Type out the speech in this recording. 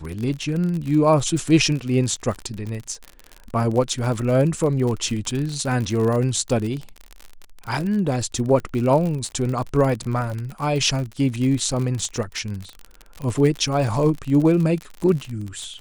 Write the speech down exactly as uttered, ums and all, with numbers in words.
Religion, you are sufficiently instructed in it, by what you have learned from your tutors and your own study. And as to what belongs to an upright man, I shall give you some instructions, of which I hope you will make good use.